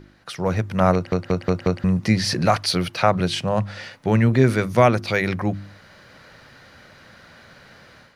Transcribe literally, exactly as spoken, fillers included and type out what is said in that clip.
Rohypnol, these lots of tablets, you know. But when you give a volatile group